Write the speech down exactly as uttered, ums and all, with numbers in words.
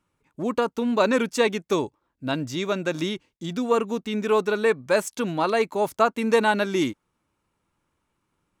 ಊಟ ತುಂಬಾನೇ ರುಚ್ಯಾಗಿತ್ತು. ನನ್ ಜೀವನ್ದಲ್ಲಿ ಇದುವರ್ಗೂ ತಿಂದಿರೋದ್ರಲ್ಲೇ ಬೆಸ್ಟ್ ಮಲೈ ಕೋಫ್ತಾ ತಿಂದೆ ನಾನಲ್ಲಿ.